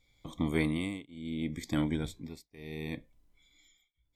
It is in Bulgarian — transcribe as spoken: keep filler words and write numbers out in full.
вдъхновение и бихте могли да, да сте